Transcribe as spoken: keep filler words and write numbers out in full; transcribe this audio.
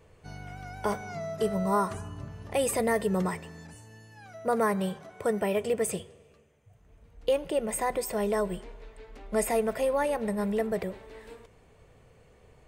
इबुंगो आई सनागी ममानी ममानी phone पाइरक्लिबसे M के मसादु स्वाइलावी ngасai makai wa yam nangang lambado